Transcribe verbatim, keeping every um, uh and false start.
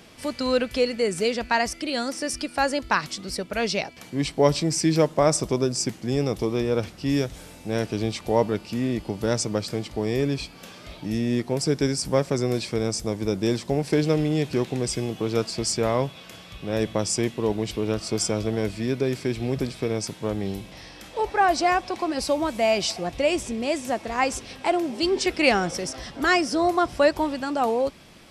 Futuro que ele deseja para as crianças que fazem parte do seu projeto. E o esporte em si já passa toda a disciplina, toda a hierarquia, né, que a gente cobra aqui e conversa bastante com eles. E com certeza isso vai fazendo a diferença na vida deles, como fez na minha, que eu comecei no projeto social, né, e passei por alguns projetos sociais na minha vida e fez muita diferença para mim. O projeto começou modesto. Há três meses atrás eram vinte crianças, mais uma foi convidando a outra.